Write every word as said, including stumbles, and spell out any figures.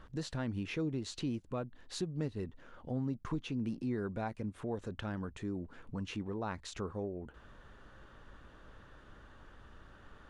This time he showed his teeth, but submitted, only twitching the ear back and forth a time or two when she relaxed her hold.